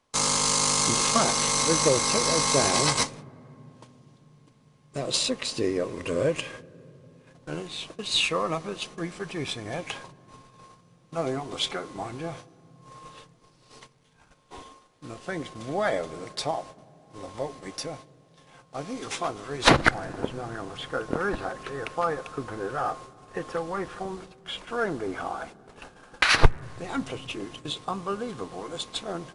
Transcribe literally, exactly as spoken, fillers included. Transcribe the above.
In fact, we've got to take that down. That sixty will do it. And it's, it's sure enough, it's reproducing it. Nothing on the scope, mind you. And the thing's way over the top of the voltmeter. I think you'll find the reason why there's nothing on the scope. There is actually, if I open it up, it's a waveform that's extremely high. The amplitude is unbelievable. Let's turn